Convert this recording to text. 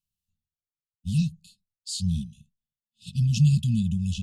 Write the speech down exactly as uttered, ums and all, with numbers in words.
Jak s nimi? A možná to nejdůležitější.